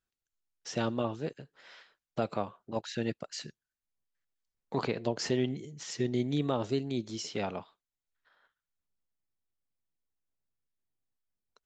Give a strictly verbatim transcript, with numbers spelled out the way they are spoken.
C'est un Marvel. D'accord. Donc ce n'est pas. ce- Ok, donc c'est le ni- ce n'est ni Marvel ni D C alors.